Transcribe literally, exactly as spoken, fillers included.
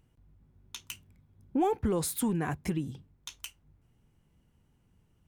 one plus two na three.